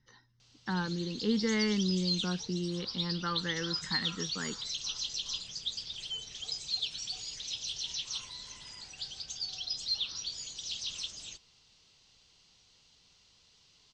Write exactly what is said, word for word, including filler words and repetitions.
uh, meeting A J and meeting Buffy and Velvet, it was kind of just like,